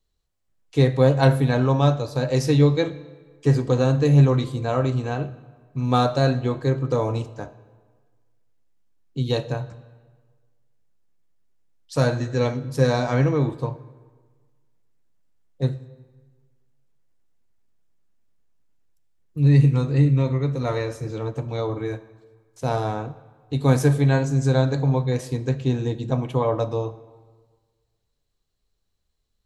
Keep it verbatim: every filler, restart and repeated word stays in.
que pues al final lo mata. O sea, ese Joker, que supuestamente es el original original, mata al Joker protagonista y ya está. O sea, literal, o sea, a mí no me gustó. Eh, Y no, y no creo que te la veas, sinceramente es muy aburrida. O sea, y con ese final, sinceramente, como que sientes que le quita mucho valor a todo.